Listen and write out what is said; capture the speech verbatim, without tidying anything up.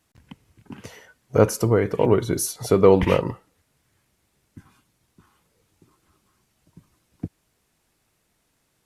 "That's the way it always is," said the old man.